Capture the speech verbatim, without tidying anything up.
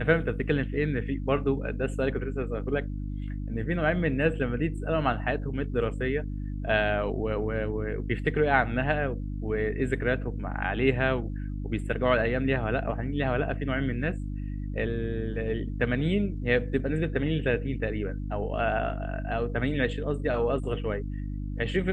انا فاهم انت بتتكلم في ايه، ان في برضه ده السؤال اللي كنت لسه هسأله لك، ان في نوعين من الناس لما تيجي تسالهم عن حياتهم الدراسيه آه و- و- و- وبيفتكروا ايه عنها وايه ذكرياتهم عليها و- وبيسترجعوا الايام ليها ولا لا، او حنين ليها ولا لا. في نوعين من الناس، ال ال- ثمانين هي بتبقى نسبه ثمانين ل ثلاثين تقريبا، او آه او ثمانين ل عشرين قصدي، او اصغر شويه. عشرين